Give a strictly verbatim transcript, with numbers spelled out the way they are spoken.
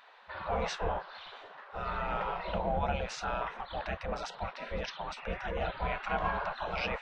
koji smo dogovorili sa Fakultetima za sport i fizičko vaspitanje, koji je trebalo da podrži